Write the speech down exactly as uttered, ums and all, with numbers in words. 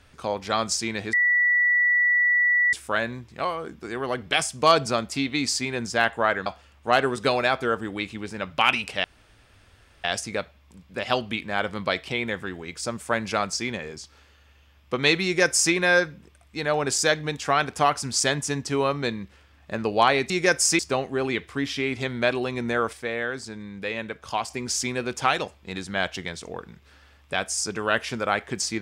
call John Cena his friend. Oh, they were like best buds on T V, Cena and Zack Ryder. Ryder was going out there every week. He was in a body cast. He got the hell beaten out of him by Kane every week. Some friend John Cena is. But maybe you got Cena, you know, in a segment trying to talk some sense into him, and and the Wyatt, you got Cena don't really appreciate him meddling in their affairs, and they end up costing Cena the title in his match against Orton. That's the direction that I could see